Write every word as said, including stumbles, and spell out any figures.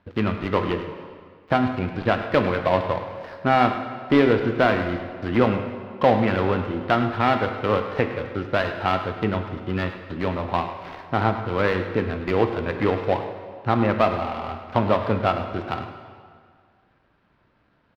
金融机构也相形之下更为保守。那第二个是在于使用构面的问题，当它的所有 tech 是在它的金融体系内使用的话，那它只会变成流程的优化，它没有办法创造更大的市场。